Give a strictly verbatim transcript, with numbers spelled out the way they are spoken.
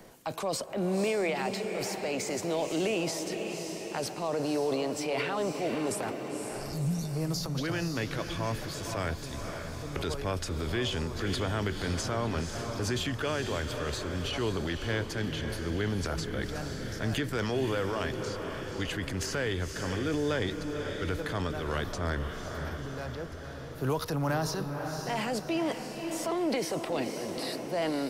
across a myriad of spaces, not least as part of the audience here. How important was that? Women make up half of society, but as part of the vision, Prince Mohammed bin Salman has issued guidelines for us to ensure that we pay attention to the women's aspect and give them all their rights, which we can say have come a little late, but have come at the right time. There has been some disappointment then